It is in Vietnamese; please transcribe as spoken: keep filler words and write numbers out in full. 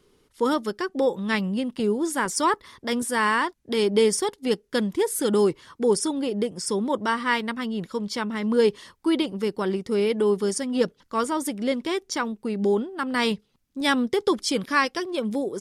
phối hợp với các bộ ngành nghiên cứu, rà soát, đánh giá để đề xuất việc cần thiết sửa đổi, bổ sung Nghị định số một trăm ba mươi hai năm hai nghìn không trăm hai mươi quy định về quản lý thuế đối với doanh nghiệp có giao dịch liên kết trong quý bốn năm nay, nhằm tiếp tục triển khai các nhiệm vụ